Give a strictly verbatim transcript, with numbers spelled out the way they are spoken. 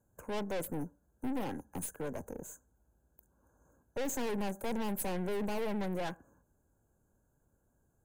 Hordozni? Igen, ez küldetés. És ahogy nagy kedvencem Wade Dyer mondja,